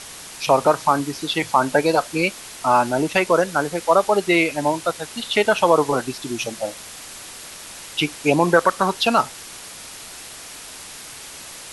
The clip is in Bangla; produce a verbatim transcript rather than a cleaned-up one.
সরকার ফান্ড দিচ্ছে সেই ফান্ডটাকে আপনি নালিফাই করেন, নালিফাই করার পরে যে অ্যামাউন্টটা থাকছে সেটা সবার উপরে ডিস্ট্রিবিউশন করেন। ঠিক এমন ব্যাপারটা হচ্ছে না?